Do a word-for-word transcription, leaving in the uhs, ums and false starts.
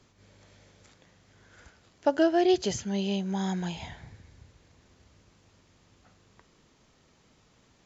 поговорите с моей мамой